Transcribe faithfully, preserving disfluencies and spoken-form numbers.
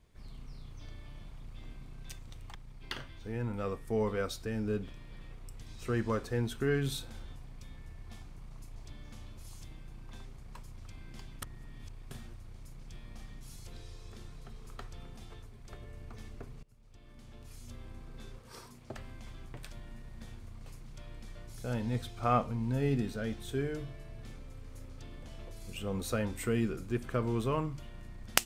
So again, another four of our standard three by ten screws. Okay, next part we need is A two, which is on the same tree that the diff cover was on.